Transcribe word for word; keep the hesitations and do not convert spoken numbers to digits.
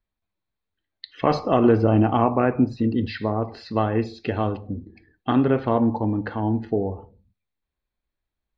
Fast alle seine Arbeiten sind in Schwarz-Weiß gehalten, andere Farben kommen kaum vor.